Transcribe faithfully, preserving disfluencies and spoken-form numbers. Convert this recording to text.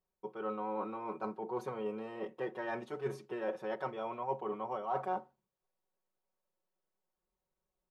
pero no, no, tampoco se me viene, que, que hayan dicho que, que se haya cambiado un ojo por un ojo de vaca.